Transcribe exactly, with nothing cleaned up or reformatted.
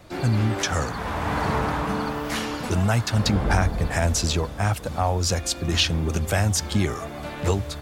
a new term. The Night Hunting Pack enhances your after-hours expedition with advanced gear built